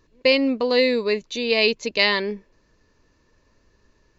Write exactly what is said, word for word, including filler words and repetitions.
Been blue with G eight again.